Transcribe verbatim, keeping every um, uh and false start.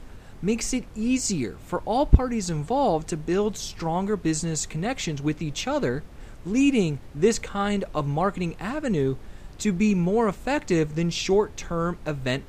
makes it easier for all parties involved to build stronger business connections with each other, leading this kind of marketing avenue to be more effective than short-term event